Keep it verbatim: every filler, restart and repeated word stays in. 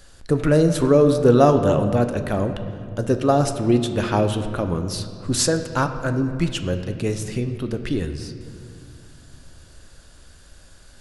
Complaints rose de laude on that account and at last reached the House of Commons, who sent up an impeachment against him to the Peers.